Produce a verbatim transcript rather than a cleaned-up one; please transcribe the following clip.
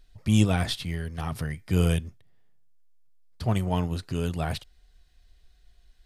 B last year, not very good. twenty-one was good last year.